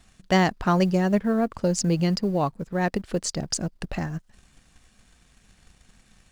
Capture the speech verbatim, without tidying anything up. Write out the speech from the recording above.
At that, Polly gathered her up close and began to walk with rapid footsteps up the path.